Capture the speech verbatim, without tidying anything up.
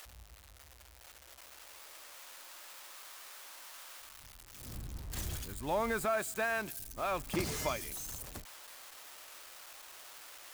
As long as I stand, I'll keep fighting.